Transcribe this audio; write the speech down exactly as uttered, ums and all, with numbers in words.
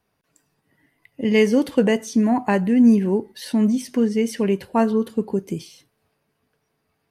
Les autres bâtiments à deux niveaux sont disposés sur les trois autres côtés.